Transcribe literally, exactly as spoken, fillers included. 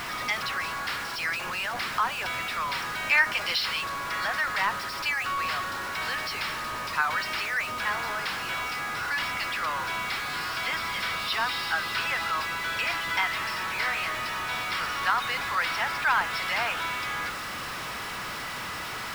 Entry, steering wheel, audio controls, air conditioning, leather-wrapped steering wheel, Bluetooth, power steering, alloy wheels, cruise control. This isn't just a vehicle, it's an experience. So stop in for a test drive today.